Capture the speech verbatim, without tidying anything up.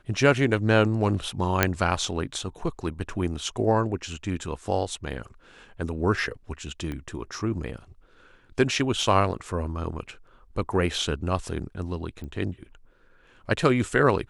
In judging of men, one's mind vacillates so quickly between the scorn which is due to a false man and the worship which is due to a true man. Then she was silent for a moment, but Grace said nothing, and Lily continued. I tell you fairly,